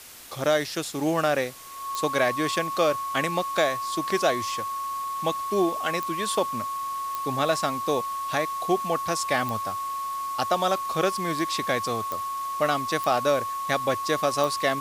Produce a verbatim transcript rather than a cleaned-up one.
खरं आयुष्य सुरू होणार आहे. सो ग्रॅज्युएशन कर आणि मग काय सुखीचं आयुष्य. मग तू आणि तुझी स्वप्न. तुम्हाला सांगतो हा एक खूप मोठा स्कॅम होता. आता मला खरंच म्युझिक शिकायचं होतं, पण आमचे फादर ह्या बच्चे फसाव स्कॅम